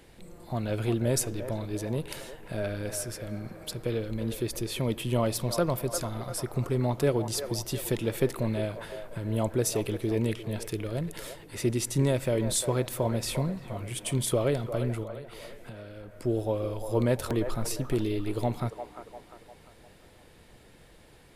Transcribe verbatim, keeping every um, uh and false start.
En avril-mai, ça dépend des années. Euh, ça, ça s'appelle manifestation étudiants responsables. En fait, c'est complémentaire au dispositif Faites la fête qu'on a mis en place il y a quelques années avec l'Université de Lorraine. Et c'est destiné à faire une soirée de formation, enfin, juste une soirée, hein, pas une journée, euh, pour euh, remettre les principes et les, les grands principes.